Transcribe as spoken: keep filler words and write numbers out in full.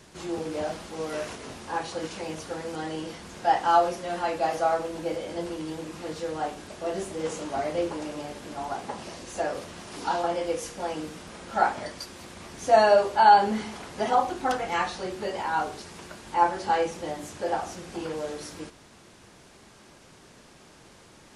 Julia for actually transferring money. But I always know how you guys are when you get it in a meeting, because you're like, what is this and why are they doing it and all that kind of thing. So I wanted to explain prior. So um, the health department actually put out advertisements, put out some feelers.